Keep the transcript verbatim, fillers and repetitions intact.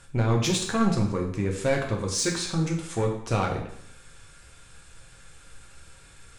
Now just contemplate the effect of a six hundred foot tide.